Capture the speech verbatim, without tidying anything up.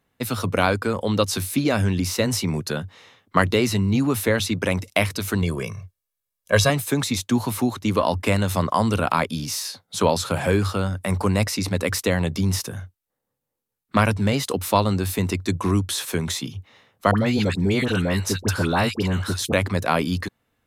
even gebruiken omdat ze via hun licentie moeten, maar deze nieuwe versie brengt echte vernieuwing. Er zijn functies toegevoegd die we al kennen van andere A I's, zoals geheugen en connecties met externe diensten. Maar het meest opvallende vind ik de Groups-functie, waarmee je met meerdere mensen tegelijk in een gesprek met A I kunt.